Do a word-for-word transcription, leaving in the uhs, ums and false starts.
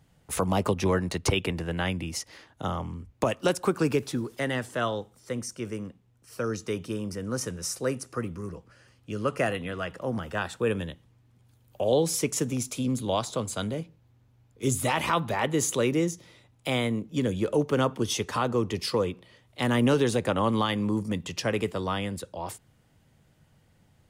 for Michael Jordan to take into the nineties. Um, but let's quickly get to N F L Thanksgiving Thursday games. And listen, the slate's pretty brutal. You look at it and you're like, oh my gosh, wait a minute. All six of these teams lost on Sunday? Is that how bad this slate is? And, you know, you open up with Chicago, Detroit. And I know there's like an online movement to try to get the Lions off